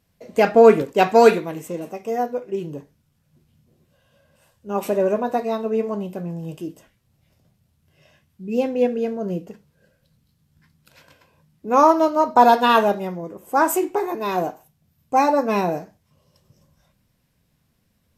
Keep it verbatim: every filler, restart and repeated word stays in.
Te apoyo, te apoyo, Maricela. Está quedando linda. No, fuera de broma, está quedando bien bonita mi muñequita. Bien, bien, bien bonita. No, no, no, para nada, mi amor. Fácil para nada. Para nada.